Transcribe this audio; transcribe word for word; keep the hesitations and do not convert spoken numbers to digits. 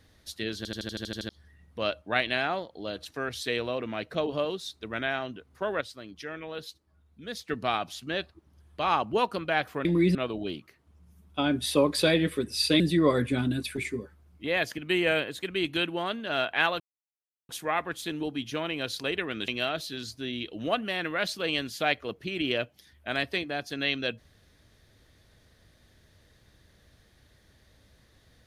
is. But right now, let's first say hello to my co-host, the renowned pro wrestling journalist, Mister Bob Smith. Bob, welcome back for another week. I'm so excited for the same as you are, John. That's for sure. Yeah, it's gonna be a it's gonna be a good one. Uh, Alex Robertson will be joining us later in the us is the One Man Wrestling Encyclopedia, and I think that's a name that